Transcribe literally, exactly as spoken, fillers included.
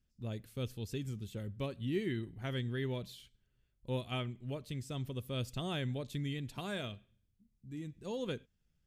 like first four seasons of the show, but you having rewatched or um, watching some for the first time, watching the entire, the all of it.